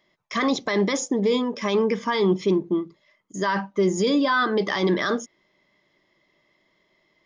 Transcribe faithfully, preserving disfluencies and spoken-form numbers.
kann ich beim besten Willen keinen Gefallen finden, sagte Silja mit einem Ernst.